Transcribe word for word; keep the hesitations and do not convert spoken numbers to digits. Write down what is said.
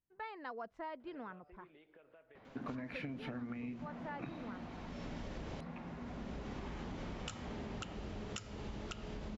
Ben na wata di no anopa. The connections are made. Wata di no.